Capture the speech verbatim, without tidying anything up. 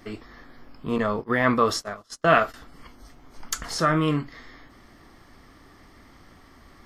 you know, Rambo style stuff. So I mean,